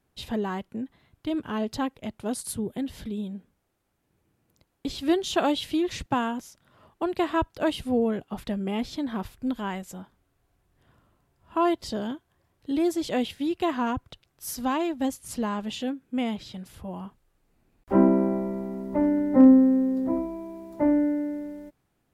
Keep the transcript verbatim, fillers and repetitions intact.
verleiten, dem Alltag etwas zu entfliehen. Ich wünsche euch viel Spaß und gehabt euch wohl auf der märchenhaften Reise. Heute lese ich euch wie gehabt zwei westslawische Märchen vor.